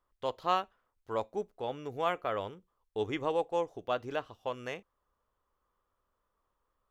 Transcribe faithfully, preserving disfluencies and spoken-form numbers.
তথা প্ৰকোপ কম নোহোৱাৰ কাৰণ অভিভাৱকৰ সোপাঢিলা শাসন নে